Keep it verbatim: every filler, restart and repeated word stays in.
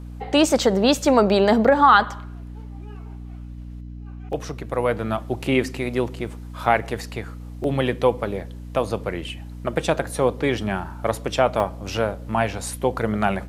тисяча двісті мобільних бригад. Обшуки проведено у київських ділків, харківських, у Мелітополі та в Запоріжжі. На початок цього тижня розпочато вже майже сто кримінальних